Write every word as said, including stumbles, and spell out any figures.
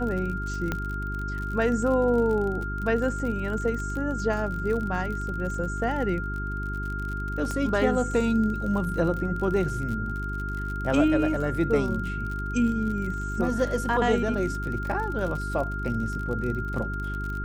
Exatamente. Mas o. Mas assim, eu não sei se você já viu mais sobre essa série. Eu sei mas... que ela tem uma. Ela tem um poderzinho. Ela, ela, ela é vidente. Isso. Mas esse poder Aí... dela é explicado ou ela só tem esse poder e pronto?